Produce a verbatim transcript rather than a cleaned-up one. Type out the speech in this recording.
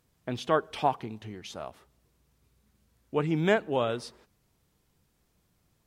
and start talking to yourself. What he meant was,